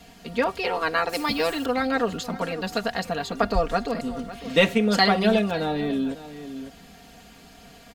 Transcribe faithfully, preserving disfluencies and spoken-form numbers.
Yo quiero ganar de mayor el Roland Garros. Lo están poniendo hasta, hasta la sopa todo el rato, ¿eh? Décimo español en ganar el...